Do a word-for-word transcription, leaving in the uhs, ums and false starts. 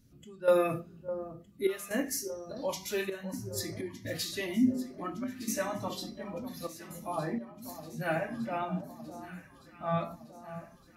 to the A S X, the Australian Security Exchange, on twenty-seventh of September two thousand five, that um, uh,